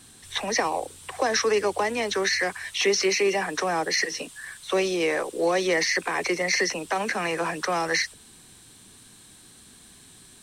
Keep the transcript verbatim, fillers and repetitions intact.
从小灌输的一个观念就是学习是一件很重要的事情，所以我也是把这件事情当成了一个很重要的事情。